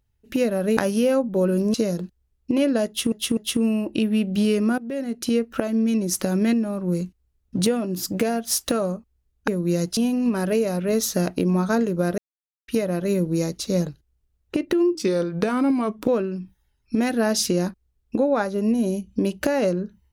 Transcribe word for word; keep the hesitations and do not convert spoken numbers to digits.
pyera aryo aye obolo nyicel ni lacu cung i wi bie ma bene tye Prime Minister me Norway Jonas Gahr Store i wi nying Maria Ressa i mwaka alip aryo pyera aryo wi acel. Ki tung cel dano mapol me Russia guwacho ni Mikhail